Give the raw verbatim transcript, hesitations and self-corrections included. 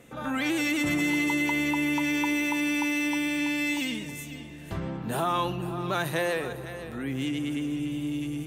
Breeze down my head, breeze.